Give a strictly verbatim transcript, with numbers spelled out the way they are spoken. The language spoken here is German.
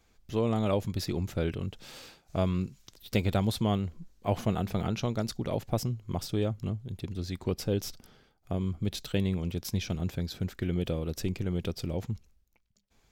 so lange laufen, bis sie umfällt. Und ähm, ich denke, da muss man auch von Anfang an schon ganz gut aufpassen. Machst du ja, ne? Indem du sie kurz hältst ähm, mit Training und jetzt nicht schon anfängst, fünf Kilometer oder zehn Kilometer zu laufen.